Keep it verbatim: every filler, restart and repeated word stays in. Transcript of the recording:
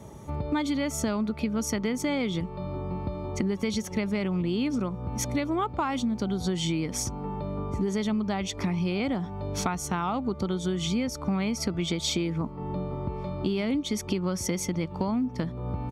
na direção do que você deseja. Se deseja escrever um livro, escreva uma página todos os dias. Se deseja mudar de carreira, faça algo todos os dias com esse objetivo. E antes que você se dê conta,